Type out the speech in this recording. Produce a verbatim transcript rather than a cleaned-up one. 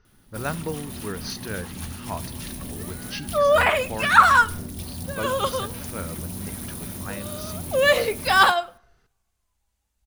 The Lambols were a sturdy, hearty people with cheeks like forest, bones and firm and nipped with iron seams. Wake up!